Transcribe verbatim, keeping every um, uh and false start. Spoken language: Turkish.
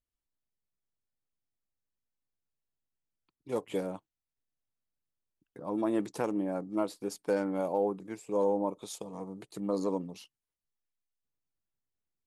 Yok ya. Almanya biter mi ya? Mercedes, B M W, Audi bir sürü araba markası var abi. Bitirmezler onlar.